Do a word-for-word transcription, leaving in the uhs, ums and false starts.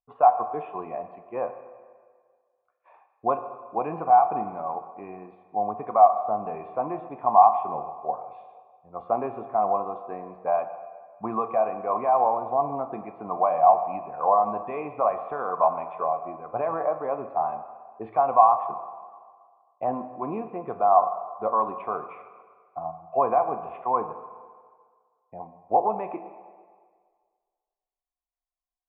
sacrificially and to give. What, what ends up happening, though, is when we think about Sundays, Sundays become optional for us. You know, Sundays is kind of one of those things that we look at it and go, yeah, well, as long as nothing gets in the way, I'll be there. Or on the days that I serve, I'll make sure I'll be there. But every, every other time is kind of optional. And when you think about the early church, um, boy, that would destroy them. And what would make it